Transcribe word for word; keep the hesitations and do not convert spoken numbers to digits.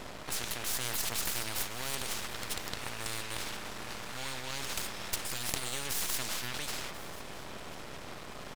As you can see, it's just kind of wood, and then more wood. So I'm going to use some fabric.